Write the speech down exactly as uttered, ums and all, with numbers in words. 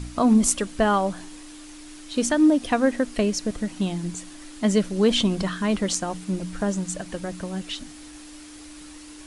Oh, Mister Bell!" She suddenly covered her face with her hands, as if wishing to hide herself from the presence of the recollection.